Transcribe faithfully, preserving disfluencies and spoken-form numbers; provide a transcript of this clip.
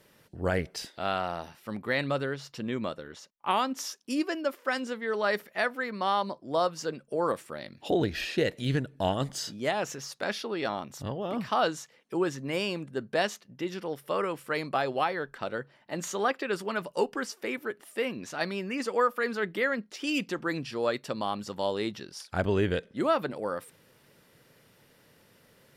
Right. Uh, from grandmothers to new mothers, aunts, even the friends of your life, every mom loves an Aura frame. Holy shit, even aunts? Yes, especially aunts. Oh, wow. Because it was named the best digital photo frame by Wirecutter and selected as one of Oprah's favorite things. I mean, these Aura frames are guaranteed to bring joy to moms of all ages. I believe it. You have an Aura frame.